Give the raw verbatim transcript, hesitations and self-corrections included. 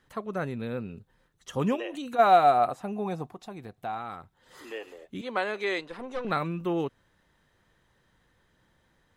타고 다니는 전용기가 네. 상공에서 포착이 됐다. 네네. 이게 만약에 이제 함경남도